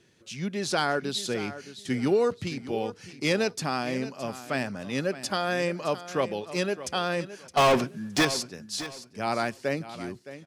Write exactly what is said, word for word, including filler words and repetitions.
you desire to say to your people in a time of famine, in a time of trouble, in a time of distance. God, I thank you